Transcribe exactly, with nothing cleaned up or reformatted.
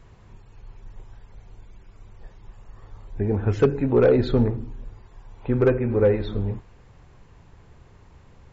लेकिन हसद की बुराई सुनी, किब्र की बुराई सुनी,